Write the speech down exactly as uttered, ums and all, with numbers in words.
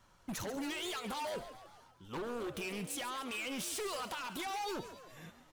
抽鸳鸯刀，鹿顶加冕射大雕。